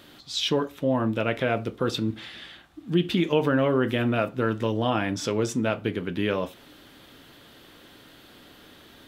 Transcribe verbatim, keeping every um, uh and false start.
short form that I could have the person repeat over and over again that they're the line, so it wasn't that big of a deal.